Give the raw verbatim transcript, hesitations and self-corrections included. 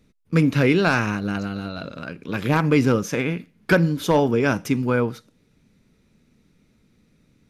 Mình thấy là là là là là, là, là Gam bây giờ sẽ cân so với cả Team Wales.